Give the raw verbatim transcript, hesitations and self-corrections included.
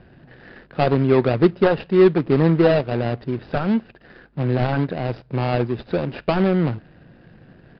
Gerade im Yoga-Vidya-Stil beginnen wir relativ sanft. Man lernt erstmal sich zu entspannen. Man